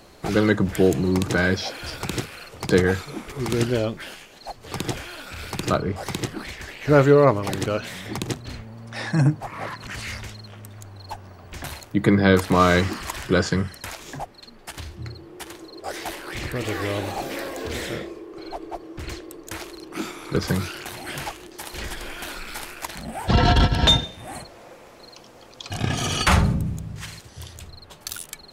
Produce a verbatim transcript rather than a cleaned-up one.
I'm gonna make a bolt move, dash. There. You go down. Slightly. Can I have your armor when you die? You can have my blessing. Can I have your armor? Blessing.